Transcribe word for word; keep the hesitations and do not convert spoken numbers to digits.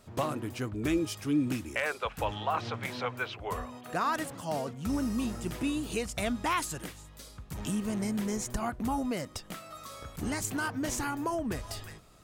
bondage of mainstream media, and the philosophies of this world. God has called you and me to be his ambassadors, even in this dark moment. Let's not miss our moment.